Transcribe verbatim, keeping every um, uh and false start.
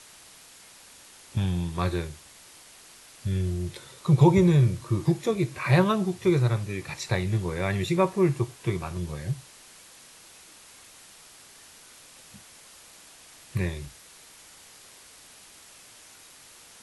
음 맞아요. 음 그럼 거기는 그 국적이 다양한 국적의 사람들이 같이 다 있는 거예요? 아니면 싱가포르 쪽 국적이 많은 거예요? 네.